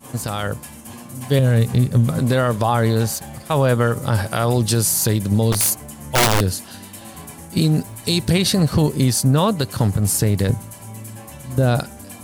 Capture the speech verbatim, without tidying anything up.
are very, there are various. However, I, I will just say the most obvious. In a patient who is not decompensated, the